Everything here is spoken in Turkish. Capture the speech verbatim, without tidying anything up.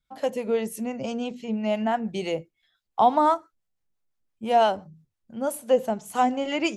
kategorisinin en iyi filmlerinden biri. Ama ya nasıl desem sahneleri